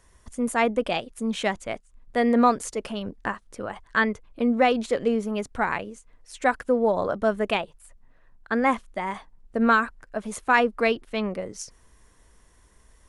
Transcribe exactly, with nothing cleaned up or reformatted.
inside the gate and shut it. Then the monster came after it, and, enraged at losing his prize, struck the wall above the gate, and left there the mark of his five great fingers.